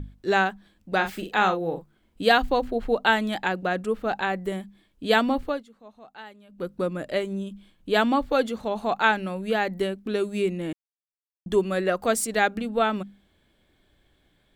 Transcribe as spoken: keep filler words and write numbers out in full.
la gbafi awɔ. Ya ƒe ƒoƒo anye agbaɖoƒe ade. Yame ƒe dzixɔxɔ anye kpekpeme enyi. Yame ƒe dzixɔxɔ anɔ wuiade kple wuiene. Dome le kɔsiɖa bliboa me.